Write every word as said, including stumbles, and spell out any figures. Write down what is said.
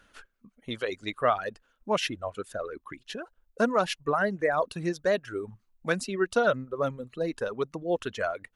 he vaguely cried. Was she not a fellow creature? And rushed blindly out to his bedroom, whence he returned a moment later with the water-jug.